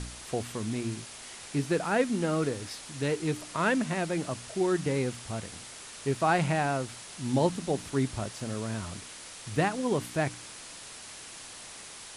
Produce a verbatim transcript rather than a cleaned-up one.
for me is that I've noticed that if I'm having a poor day of putting, if I have multiple three putts in a round, that will affect